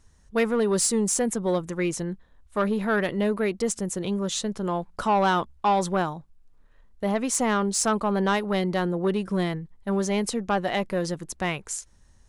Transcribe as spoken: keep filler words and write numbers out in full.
Waverley was soon sensible of the reason, for he heard at no great distance an English sentinel call out, "All's well." The heavy sound sunk on the night wind down the woody glen, and was answered by the echoes of its banks.